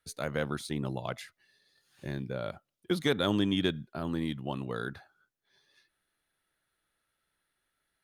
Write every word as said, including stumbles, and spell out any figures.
I've ever seen a lodge, and uh, it was good. I only needed I only needed one word.